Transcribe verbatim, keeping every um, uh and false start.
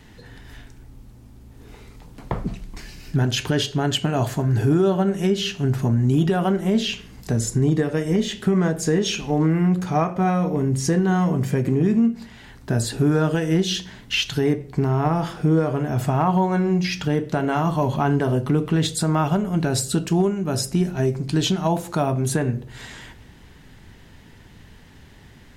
Man spricht manchmal auch vom höheren Ich und vom niederen Ich. Das niedere Ich kümmert sich um Körper und Sinne und Vergnügen. Das höhere Ich strebt nach höheren Erfahrungen, strebt danach, auch andere glücklich zu machen und das zu tun, was die eigentlichen Aufgaben sind.